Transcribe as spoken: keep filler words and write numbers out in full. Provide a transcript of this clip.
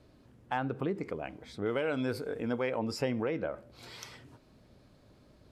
and the political language. We were in, this, in a way on the same radar.